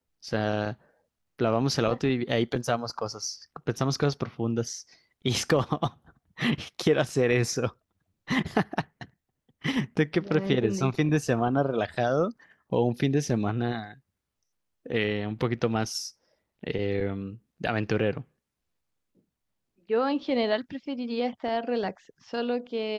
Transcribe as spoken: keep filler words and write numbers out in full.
O sea, lavamos el auto y ahí pensamos cosas, pensamos cosas profundas. Y es como, quiero hacer eso. ¿Tú qué Ya prefieres? ¿Un entendí. fin de semana relajado o un fin de semana eh, un poquito más eh, aventurero? Yo en general preferiría estar relax, solo que